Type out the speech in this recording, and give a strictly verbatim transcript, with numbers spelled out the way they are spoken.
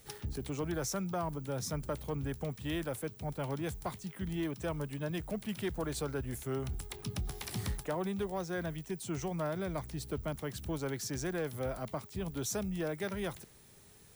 C'est aujourd'hui la Sainte-Barbe, la sainte patronne des pompiers. La fête prend un relief particulier au terme d'une année compliquée pour les soldats du feu. Caroline de Groiselle, invitée de ce journal, l'artiste peintre expose avec ses élèves à partir de samedi à la Galerie Art.